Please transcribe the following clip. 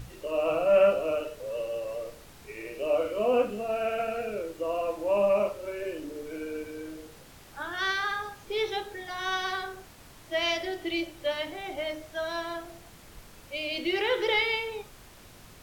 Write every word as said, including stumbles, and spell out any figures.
tristesse et du regret